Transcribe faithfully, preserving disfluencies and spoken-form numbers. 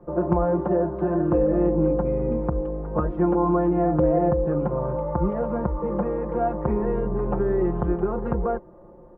В моем сердце ледники, почему мы не вместе вновь? Нежность тебе, как Эдельвейс, живет и под...